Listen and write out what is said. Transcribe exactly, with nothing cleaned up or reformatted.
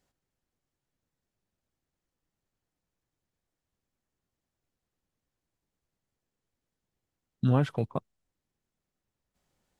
Moi, je comprends.